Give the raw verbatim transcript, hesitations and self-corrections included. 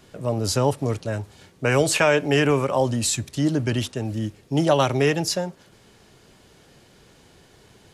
van de zelfmoordlijn. Bij ons gaat het meer over al die subtiele berichten die niet alarmerend zijn,